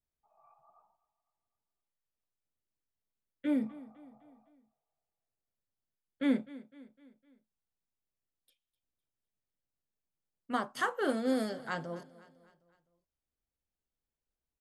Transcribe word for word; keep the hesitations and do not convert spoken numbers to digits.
うん。うん。まあ多分、あの、